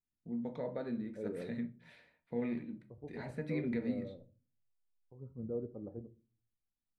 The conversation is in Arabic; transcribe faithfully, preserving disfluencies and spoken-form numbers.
والبقاء بقى للي يكسب، ايوه ايوه. فاهم؟ فهو ال- ففكك حاسسها من تيجي من دوري الجماهير. فكك من دوري فلاحين